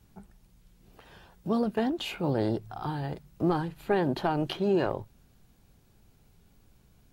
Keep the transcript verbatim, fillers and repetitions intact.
Well, eventually, I, my friend Tan Keo